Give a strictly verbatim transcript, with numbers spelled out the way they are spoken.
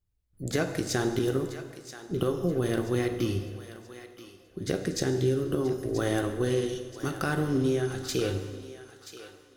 Jackie Chandiru dong owero wer adi. Jackie Chandiru dong owero wer makato mia acel.